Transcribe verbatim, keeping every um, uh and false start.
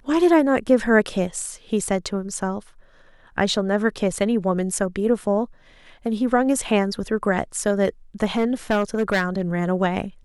"Why did I not give her a kiss?" he said to himself. "I shall never kiss any woman so beautiful." And he wrung his hands with regret, so that the hen fell to the ground and ran away.